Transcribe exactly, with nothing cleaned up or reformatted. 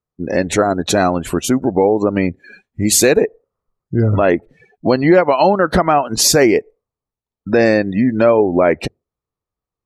and trying to challenge for Super Bowls. I mean, he said it. Yeah. Like, when you have an owner come out and say it, then you know, like,